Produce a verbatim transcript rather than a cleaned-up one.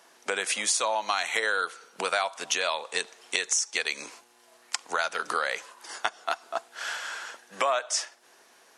But if you saw my hair without the gel, it it's getting rather gray. But